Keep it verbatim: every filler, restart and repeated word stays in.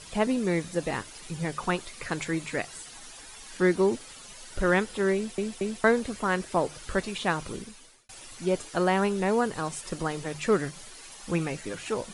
Tabby moves about in her quaint country dress, frugal, peremptory, prone to find fault pretty sharply, yet allowing no one else to blame her children, we may feel sure.